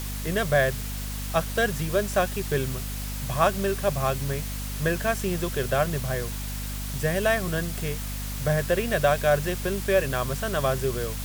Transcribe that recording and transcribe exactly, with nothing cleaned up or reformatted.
इन बैदि अख्तर जीवनसाखी फ़िल्म भाग मिल्खा भाग में मिल्खा सिंह जो किरदारु निभायो, जंहिं लाइ हुननि खे बहितरीन अदाकार जे फ़िल्मफेयर इनाम सां नवाज़ियो वियो।